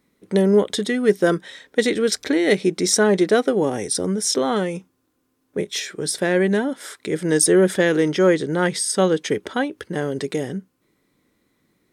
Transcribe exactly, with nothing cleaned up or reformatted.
known what to do with them, but it was clear he'd decided otherwise on the sly. Which was fair enough, given Aziraphale enjoyed a nice solitary pipe now and again.